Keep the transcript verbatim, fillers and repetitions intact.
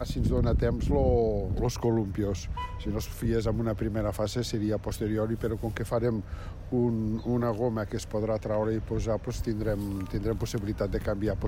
Si ens dona temps els columpios. Si no es fies en una primera fase seria posteriori, però com que farem un, una goma que es podrà traure i posar, pues tindrem, tindrem possibilitat de canviar.